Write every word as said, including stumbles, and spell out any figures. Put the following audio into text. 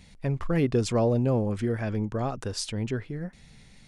And pray, does Rolla know of your having brought this stranger here?